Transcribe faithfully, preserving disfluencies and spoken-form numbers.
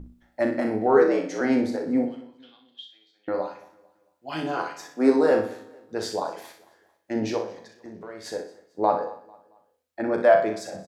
and, and worthy dreams that you want to accomplish things in your life. Why not? We live this life. Enjoy it. Embrace it. Love it. And with that being said,